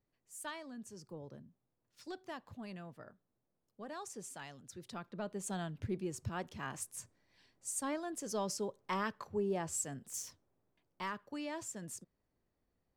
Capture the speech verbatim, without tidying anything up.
Silence is golden. Flip that coin over. What else is silence? We've talked about this on, on previous podcasts. Silence is also acquiescence. Acquiescence